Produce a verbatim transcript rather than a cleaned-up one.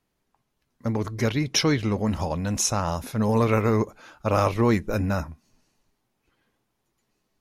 Mae modd gyrru trwy'r lôn hon yn saff yn ôl yr arwydd yna.